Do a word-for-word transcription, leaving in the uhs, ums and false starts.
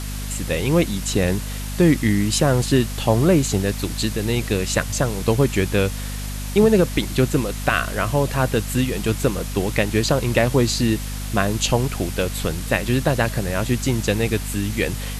是的，因为以前对于像是同类型的组织的那个想象，我都会觉得，因为那个饼就这么大，然后它的资源就这么多，感觉上应该会是蛮冲突的存在，就是大家可能要去竞争那个资源，